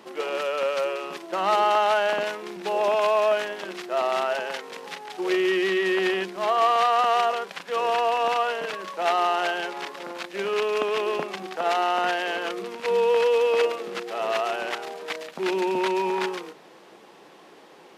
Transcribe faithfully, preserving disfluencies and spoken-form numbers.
Girl time, boy time, sweetheart, joy time, June time, moon time, moon.